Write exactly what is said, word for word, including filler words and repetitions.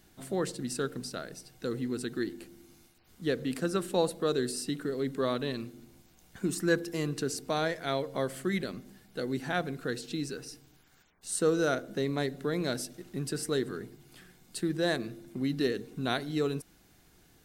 forced to be circumcised, though he was a Greek. Yet because of false brothers secretly brought in, who slipped in to spy out our freedom that we have in Christ Jesus, so that they might bring us into slavery, to them we did not yield in